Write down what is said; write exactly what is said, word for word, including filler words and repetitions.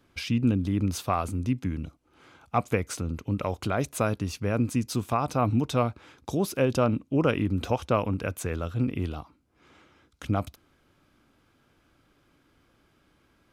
verschiedenen Lebensphasen die Bühne. Abwechselnd und auch gleichzeitig werden sie zu Vater, Mutter, Großeltern oder eben Tochter und Erzählerin Ela. Knapp